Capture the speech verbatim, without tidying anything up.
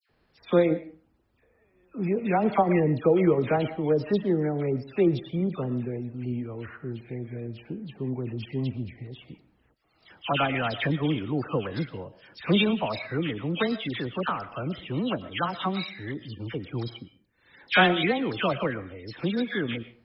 所以两方面都有，但是我自己认为最基本的理由是这个中中国的经济崛起。澳大利亚前总理陆克文说，曾经保持美中关系这艘大船平稳的压舱石已经被丢弃。但李元友教授认为，曾经是美